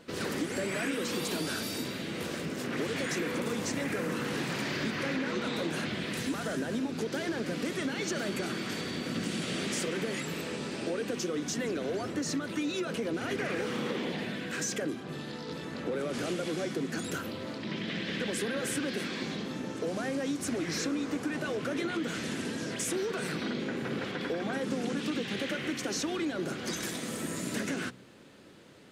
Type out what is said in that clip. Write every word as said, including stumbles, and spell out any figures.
一体何をしてきたんだ。俺たちのこのいちねんかんは一体何だったんだ。まだ何も答えなんか出てないじゃないか。それで俺たちのいちねんが終わってしまっていいわけがないだろう。確かに俺はガンダムファイトに勝った。でもそれは全てお前がいつも一緒にいてくれたおかげなんだ。そうだよ、お前と俺とで戦ってきた勝利なんだ。だから